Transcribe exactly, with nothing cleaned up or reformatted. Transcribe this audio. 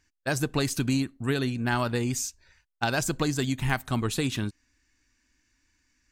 That's the place to be really nowadays. Uh, that's the place that you can have conversations.